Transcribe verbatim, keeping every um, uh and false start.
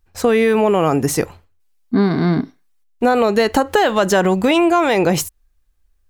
そういうものなんですよ。うんうん。なので例えばじゃあログイン画面が